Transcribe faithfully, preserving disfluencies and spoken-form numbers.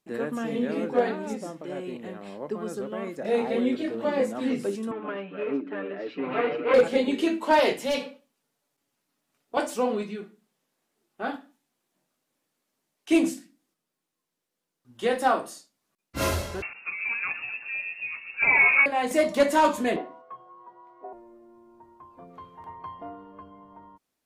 There was a lot. Hey, can you keep quiet, please? But you know my hairstyle is changing. Hey, can you keep quiet? Hey, what's wrong with you? Huh? Kings, get out. And I said, get out, man.